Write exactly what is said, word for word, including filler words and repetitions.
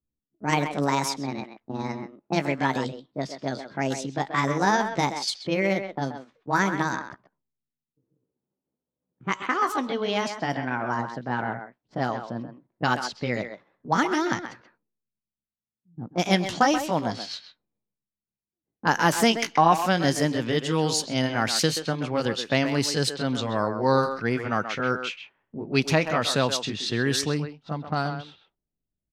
right at the last minute, and everybody just goes crazy. But I love that spirit of why not? How often do we ask that in our lives about ourselves and God's Spirit? Why not? And playfulness. I think often as individuals and in our systems, whether it's family systems or our work or even our church, we take ourselves too seriously sometimes.